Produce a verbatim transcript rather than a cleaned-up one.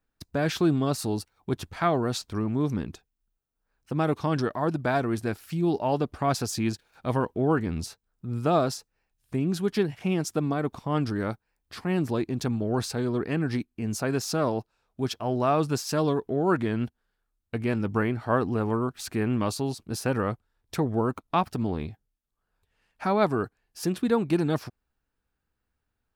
especially muscles which power us through movement. The mitochondria are the batteries that fuel all the processes of our organs. Thus, things which enhance the mitochondria translate into more cellular energy inside the cell, which allows the cellular organ, again the brain, heart, liver, skin, muscles, et cetera, to work optimally. However, since we don't get enough